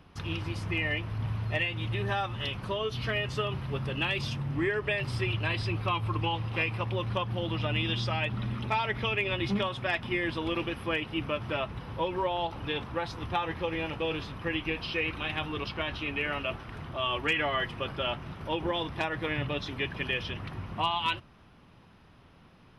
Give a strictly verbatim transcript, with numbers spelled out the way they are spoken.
Easy steering. And then you do have a closed transom with a nice rear bench seat, nice and comfortable. Okay, a couple of cup holders on either side. Powder coating on these cups back here is a little bit flaky, but uh, overall, the rest of the powder coating on the boat is in pretty good shape. Might have a little scratchy in there on the uh, radar arch, but uh, overall, the powder coating on the boat's in good condition. Uh, on